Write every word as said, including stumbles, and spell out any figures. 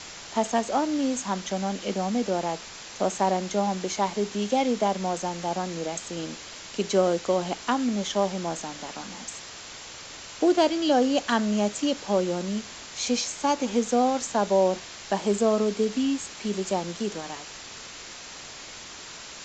پس از آن نیز همچنان ادامه دارد تا سرانجام به شهر دیگری در مازندران می‌رسیم که جایگاه امن شاه مازندران است. او در این لایه امنیتی پایانی ششصد هزار سوار و هزار و دویست پیل جنگی دارد.